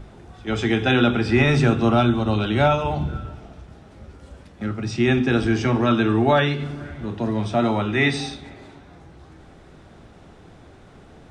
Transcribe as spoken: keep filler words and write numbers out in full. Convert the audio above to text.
Señor Secretario de la Presidencia, doctor Álvaro Delgado, señor Presidente de la Asociación Rural del Uruguay, doctor Gonzalo Valdés,